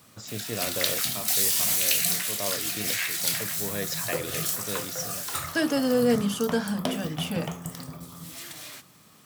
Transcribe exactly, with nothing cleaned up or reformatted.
新西兰的咖啡行业是做到了一定的水准，就不会踩雷，是这个意思吗？对对对对对，你说的很准确。